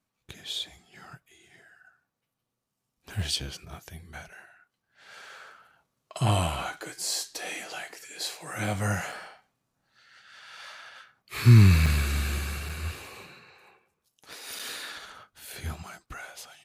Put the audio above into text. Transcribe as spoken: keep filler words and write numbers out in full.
kissing your ear. There's just nothing better. Oh, I could stay like this forever. Hmm. Feel my breath on